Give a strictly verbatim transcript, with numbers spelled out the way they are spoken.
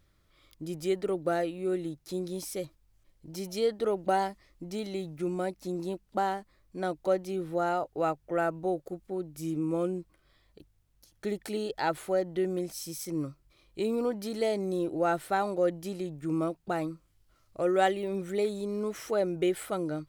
Didier Drogba yoli kingi se. Didier Drogba dili Djuma kingi kpa na Côte d'Ivoire wa club Coupe du Monde Klikli afoué deux mille six no. Inyunu dile ni wa fango dili Djuma kpa. Olwali mvle yi nufoué mbe fangam.